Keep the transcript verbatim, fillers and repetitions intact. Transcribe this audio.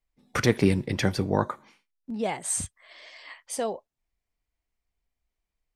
particularly in, in terms of work? Yes. So